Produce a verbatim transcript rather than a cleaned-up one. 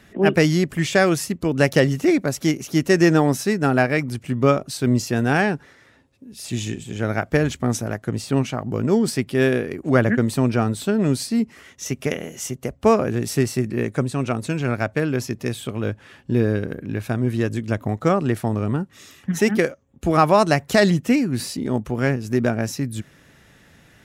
oui. à payer plus cher aussi pour de la qualité, parce que ce qui était dénoncé dans la règle du plus bas soumissionnaire, si je, je le rappelle, je pense à la commission Charbonneau, c'est que, ou à la commission Johnson aussi, c'est que c'était pas... C'est, c'est, la commission Johnson, je le rappelle, là, c'était sur le, le, le fameux viaduc de la Concorde, l'effondrement. Mm-hmm. C'est que pour avoir de la qualité aussi, on pourrait se débarrasser du